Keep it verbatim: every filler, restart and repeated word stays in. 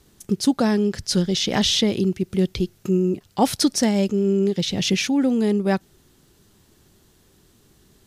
Zugang zur Recherche in Bibliotheken aufzuzeigen, Rechercheschulungen, Workshops.